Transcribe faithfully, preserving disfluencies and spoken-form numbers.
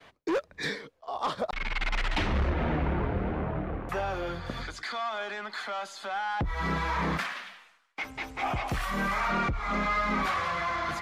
It's caught in the crossfire.